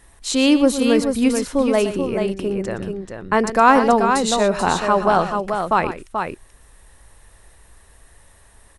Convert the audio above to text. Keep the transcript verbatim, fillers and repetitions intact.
She was the most beautiful lady in the kingdom, and Guy longed to show her how well he could fight.